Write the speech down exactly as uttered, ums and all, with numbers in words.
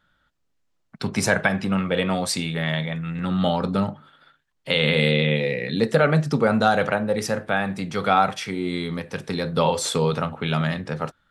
tutti i serpenti non velenosi che, che non mordono. E letteralmente tu puoi andare a prendere i serpenti, giocarci, metterteli addosso tranquillamente,